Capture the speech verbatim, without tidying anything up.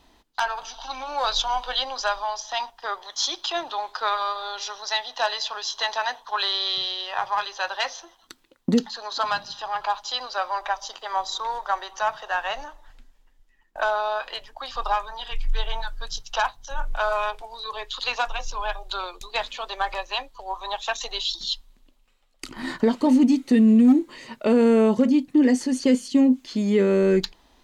Alors du coup, nous, sur Montpellier, nous avons cinq boutiques. Donc, euh, je vous invite à aller sur le site internet pour les avoir les adresses. De... Parce que nous sommes à différents quartiers. Nous avons le quartier Clémenceau, Gambetta, près d'Arène. Euh, et du coup, il faudra venir récupérer une petite carte euh, où vous aurez toutes les adresses et horaires de, d'ouverture des magasins pour venir faire ces défis. Alors, quand vous dites « nous », euh, redites-nous l'association qui... Euh...